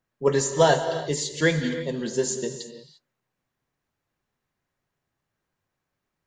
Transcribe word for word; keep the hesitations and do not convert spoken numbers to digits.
What is left is stringy and resistant.